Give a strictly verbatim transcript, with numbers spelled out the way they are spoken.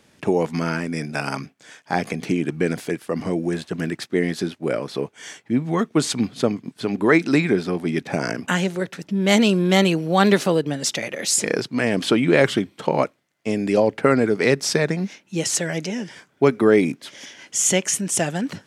mentor of mine, and um, I continue to benefit from her wisdom and experience as well. So you've worked with some some some great leaders over your time. I have worked with many, many wonderful administrators. Yes, ma'am. So you actually taught in the alternative ed setting? Yes, sir, I did. What grades? Sixth and seventh.